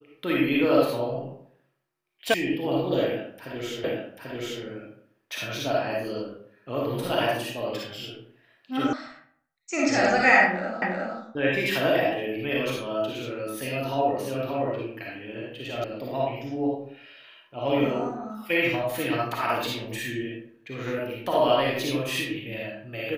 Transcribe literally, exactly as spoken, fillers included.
对于一个从去多伦多的人，他就是他就是城市的孩子，然后农村的孩子去到了城市，就进城的感觉。对，进城的感觉，里面有什么就是 C N Tower，C N Tower 就感觉就像东方明珠，然后有非常非常大的金融区，就是你到了那个金融区里面，每个